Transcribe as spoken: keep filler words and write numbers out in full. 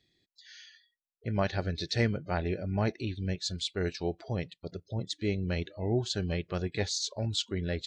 It might have entertainment value and might even make some spiritual point, but the points being made are also made by the guests on screen later